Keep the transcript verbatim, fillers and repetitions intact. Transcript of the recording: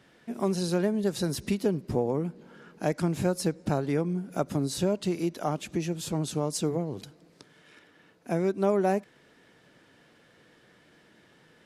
On the solemnity of Saints Peter and Paul, I conferred the pallium upon thirty-eight archbishops from throughout the world. I would now like